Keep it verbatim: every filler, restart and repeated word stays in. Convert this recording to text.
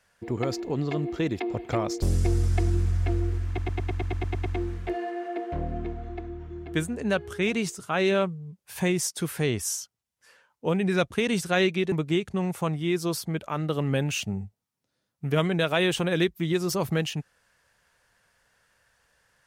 Du hörst unseren Predigt-Podcast. Wir sind in der Predigtreihe Face to Face. Und in dieser Predigtreihe geht es um Begegnungen von Jesus mit anderen Menschen. Und wir haben in der Reihe schon erlebt, wie Jesus auf Menschen